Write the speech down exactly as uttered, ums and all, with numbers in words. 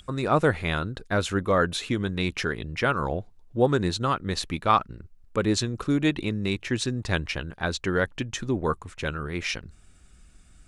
On the other hand, as regards human nature in general, woman is not misbegotten, but is included in nature's intention as directed to the work of generation.